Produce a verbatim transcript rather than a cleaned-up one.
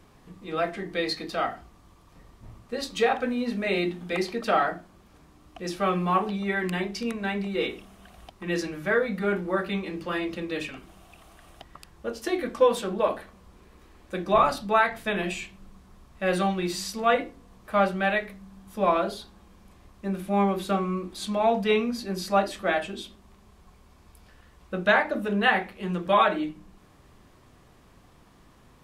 electric bass guitar. This Japanese-made bass guitar is from model year nineteen ninety-eight and is in very good working and playing condition. Let's take a closer look. The gloss black finish has only slight cosmetic flaws in the form of some small dings and slight scratches. The back of the neck and the body